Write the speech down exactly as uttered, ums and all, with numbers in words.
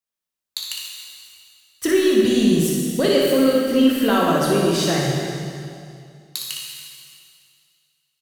Three bees wey dey follow three flowers wey dey shine.